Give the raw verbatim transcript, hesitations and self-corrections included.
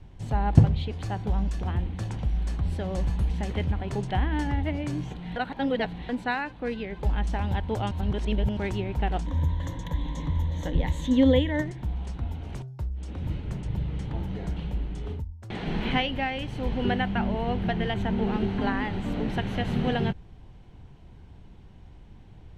sa pag-ship sa tuang plant. So, excited na kayo guys. Rakatang ludak sa courier kung asa ang ato ang panglutimang courier karon. So, yeah, see you later. Hi guys, so humana taog padala sa tuang plants. Kung successful ang